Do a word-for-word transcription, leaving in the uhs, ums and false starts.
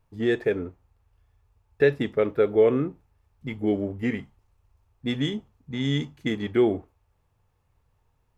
jiyeten tati pentagon ɗi goɓu giri ɗiɗi ɗi keedi dow